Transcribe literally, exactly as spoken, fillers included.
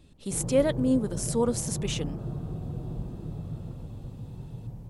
He stared at me with a sort of suspicion.